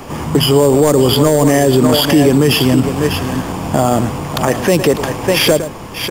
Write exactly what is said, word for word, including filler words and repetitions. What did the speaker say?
which is what it was known as in Muskegon, Michigan. Um, I think it shut